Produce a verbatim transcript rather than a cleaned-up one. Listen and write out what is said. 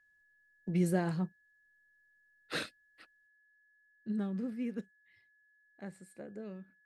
Bizarro. Não duvido. Assustador.